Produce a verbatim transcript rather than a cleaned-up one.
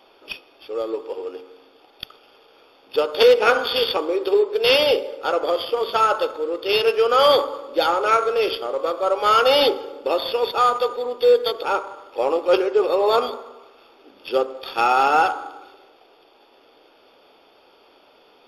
ଶୁଣନ୍ତୁ ପହବନି ଯଥେଧାଂସି ସମିଧୁଗ୍ନେ ଆର ଭସ୍ମସାତ କୁରୁତେ ଅର୍ଜୁନ ଜ୍ଞାନାଗ୍ନି ସର୍ବକର୍ମାଣି ଭସ୍ମସାତ କୁରୁତେ ତଥା କଣ କହିଲେ ଯେ ଭଗବାନ ଯଥା